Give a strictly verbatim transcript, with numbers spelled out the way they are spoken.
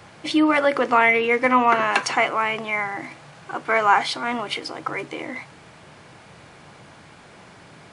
If you wear liquid liner, you're going to want to tight line your upper lash line, which is like right there.